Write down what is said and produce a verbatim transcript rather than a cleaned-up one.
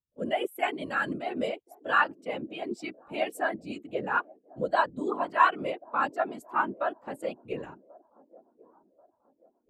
उन्नैस सए निन्यानवे में प्राग चैंपियनशिप फेरसँ जीत गेला, मुदा दू हजार में पाँचम स्थान पर खसि गेला।